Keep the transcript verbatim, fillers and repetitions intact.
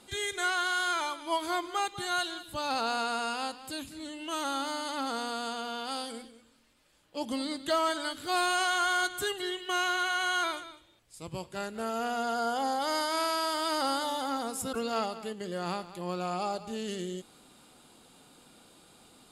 دينا محمد الفاتح لما أغلق والخاتم لما سبقنا سر الحق بالحق والهادي